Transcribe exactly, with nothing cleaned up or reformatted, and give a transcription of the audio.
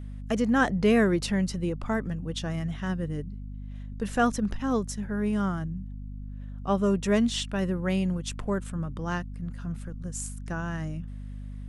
I did not dare return to the apartment which I inhabited, but felt impelled to hurry on, although drenched by the rain which poured from a black and comfortless sky.